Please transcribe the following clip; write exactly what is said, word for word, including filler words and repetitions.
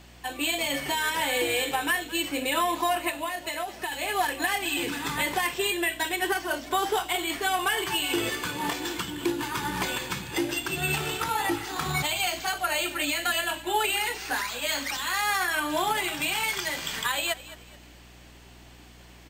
También está eh, Elba Malki, Simeón, Jorge, Walter, Oscar, Edward, Gladys. Está Gilmer, también está su esposo Eliseo Malki. Ella está por ahí brillando ya los cuyes. Ahí está, muy bien. Ahí